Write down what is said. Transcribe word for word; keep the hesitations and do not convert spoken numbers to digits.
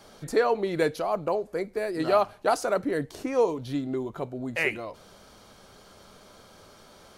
Tell me that y'all don't think that. Nah. Y'all y'all sat up here and killed G New a couple weeks hey. ago.